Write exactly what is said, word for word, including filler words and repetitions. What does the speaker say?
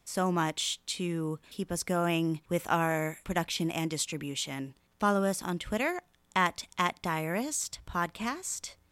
so much to keep us going with our production and distribution. Follow us on Twitter at, at Diarist Podcast.